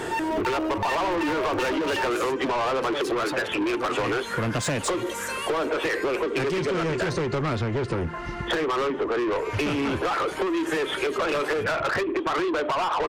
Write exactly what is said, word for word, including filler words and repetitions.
Parlava l'altre dia que l'última vegada van ser quaranta-cinc mil persones. quaranta-set. cuarenta-siete. Aquí estoy, aquí estoy, Tomás, aquí estoy. Sí, Manolito, querido. Y claro, tú dices que coño, que gente para arriba y para abajo,